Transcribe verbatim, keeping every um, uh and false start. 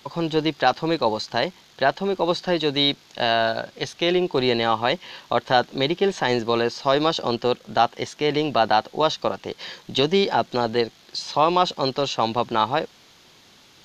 তখন যদি প্রাথমিক অবস্থায় প্রাথমিক অবস্থায় যদি স্কেলিং করিয়ে নেওয়া হয়, অর্থাৎ মেডিকেল সায়েন্স বলে ছয় মাস অন্তর দাঁত স্কেলিং বা দাঁত ওয়াশ করাতে, যদি আপনাদের ছয় মাস অন্তর সম্ভব না হয়